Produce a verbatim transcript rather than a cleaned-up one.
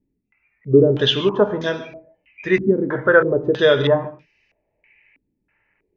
Durante su lucha final, Tricia recupera el machete de Adrian